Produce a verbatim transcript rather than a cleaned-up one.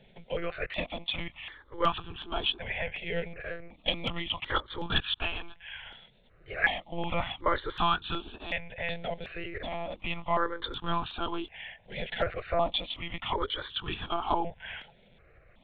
or your effective into a wealth of information that we have here in, in, in the Resource Council that span, you know, all the most of the sciences and, and obviously uh, the environment as well. So we, we have coastal scientists, we have ecologists, we have a whole